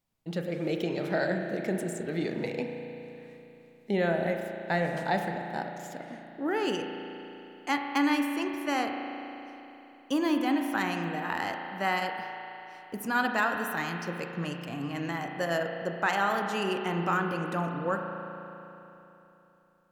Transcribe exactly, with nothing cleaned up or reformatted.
scientific making of her that consisted of you and me. You know, I, I don't know, I forget that stuff. Right. And, and I think that in identifying that, that it's not about the scientific making, and that the, the biology and bonding don't work